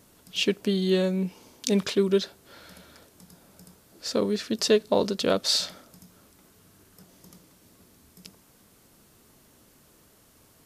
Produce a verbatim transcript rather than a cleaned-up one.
should be um, included. So if we take all the jobs,